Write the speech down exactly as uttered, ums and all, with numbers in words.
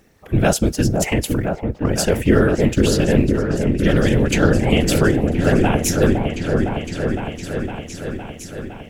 Investments is hands-free, right? So if you're interested in generating return hands-free, then that's the